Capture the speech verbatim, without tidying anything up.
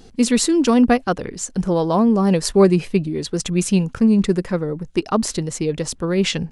These were soon joined by others, until a long line of swarthy figures was to be seen clinging to the cover with the obstinacy of desperation.